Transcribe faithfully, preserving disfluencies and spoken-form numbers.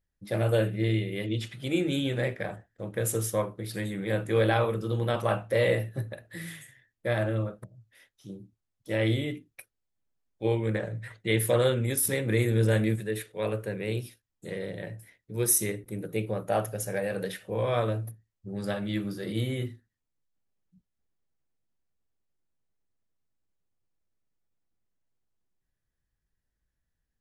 Não tinha nada a ver. E a gente pequenininho, né, cara? Então pensa só que constrangimento. Eu olhava para todo mundo na plateia. Caramba. Que, que aí, fogo, né? E aí, falando nisso, lembrei dos meus amigos da escola também. É, e você, ainda tem contato com essa galera da escola? Alguns amigos aí?